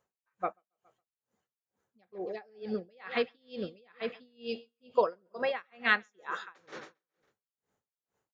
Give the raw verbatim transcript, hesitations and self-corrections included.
แบบ อยากรู้ อยาก เออ หนูไม่อยากให้พี่ หนูไม่อยากให้พี่ พี่โกรธ แล้วหนูก็ไม่อยากให้งานเสียอะค่ะ หนู